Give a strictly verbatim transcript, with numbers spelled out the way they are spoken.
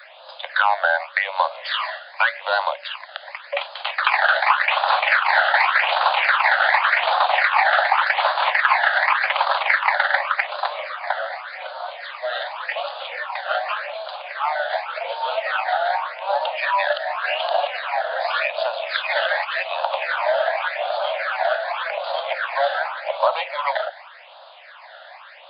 Calm, man. Be among us. Thank you very much. Let me go.